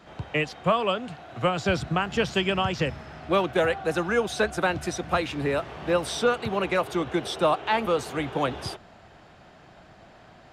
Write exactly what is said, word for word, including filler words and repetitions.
It's Poland versus Manchester United. Well, Derek, there's a real sense of anticipation here. They'll certainly want to get off to a good start and verse three points.